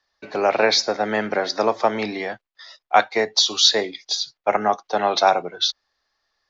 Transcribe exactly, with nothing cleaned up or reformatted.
Tot i que la resta de membres de la família, aquests ocells pernocten als arbres.